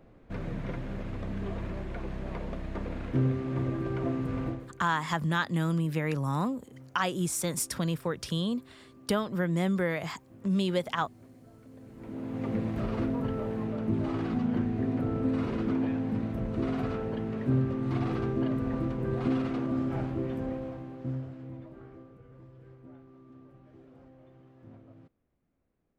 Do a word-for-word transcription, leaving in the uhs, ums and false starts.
Uh, have not known me very long, that is since twenty fourteen, don't remember me without.